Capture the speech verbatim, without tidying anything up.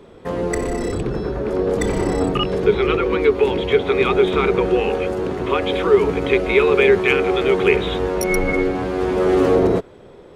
There's another wing of bolts just on the other side of the wall. Punch through and take the elevator down to the nucleus.